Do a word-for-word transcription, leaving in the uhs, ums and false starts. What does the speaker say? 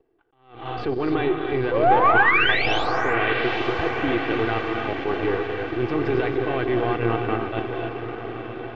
Um, so one of my things that was the pet peeve that we're not responsible for here is when someone says, "Oh, I do on and on and on."